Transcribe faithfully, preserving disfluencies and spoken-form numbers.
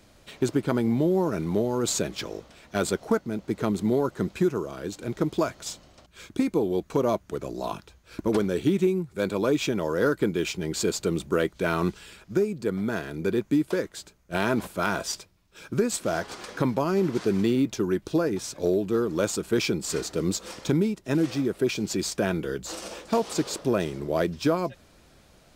is becoming more and more essential as equipment becomes more computerized and complex. People will put up with a lot, but when the heating, ventilation, or air conditioning systems break down, they demand that it be fixed, and fast. This fact, combined with the need to replace older, less efficient systems to meet energy efficiency standards, helps explain why job